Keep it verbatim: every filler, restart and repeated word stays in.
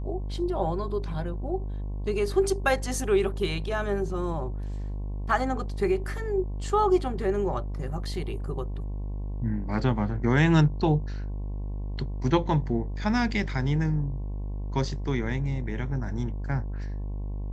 다르고 심지어 언어도 다르고 되게 손짓발짓으로 이렇게 얘기하면서 다니는 것도 되게 큰 추억이 좀 되는 것 같아. 확실히 그것도. 음, 맞아, 맞아. 여행은 또, 또 무조건 뭐 편하게 다니는 것이 또 여행의 매력은 아니니까